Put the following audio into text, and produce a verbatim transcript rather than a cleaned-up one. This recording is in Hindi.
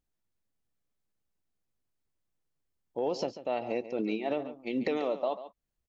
हो सकता है तो नहीं यार, हिंट में बताओ।